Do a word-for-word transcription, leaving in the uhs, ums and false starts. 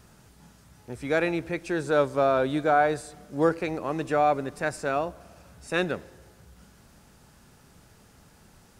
If you got any pictures of uh, you guys working on the job in the test cell, send them.